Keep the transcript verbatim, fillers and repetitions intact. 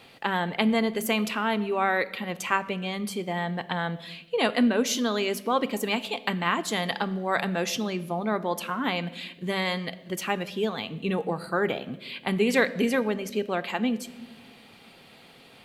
Um, and then at the same time, you are kind of tapping into them, um, you know, emotionally as well, because I mean, I can't imagine a more emotionally vulnerable time than the time of healing, you know, or hurting. And these are, these are when these people are coming to